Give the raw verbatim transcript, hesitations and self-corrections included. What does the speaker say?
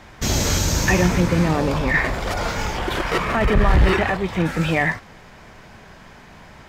I don't think they know I'm in here. I can log into everything from here.